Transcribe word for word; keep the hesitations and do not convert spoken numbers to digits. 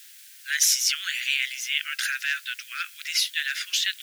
L'incision est réalisée un travers de doigt au-dessus de la fourchette